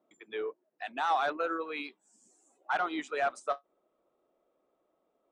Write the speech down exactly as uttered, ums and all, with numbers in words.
you can do. And now I literally, I don't usually have a stuff